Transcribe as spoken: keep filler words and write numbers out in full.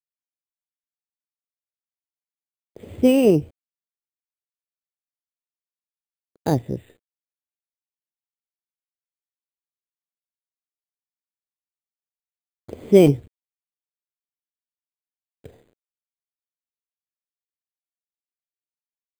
Sim. Achas? Sim.